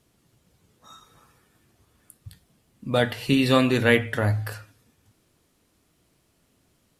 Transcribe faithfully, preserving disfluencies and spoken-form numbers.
But he's on the right track.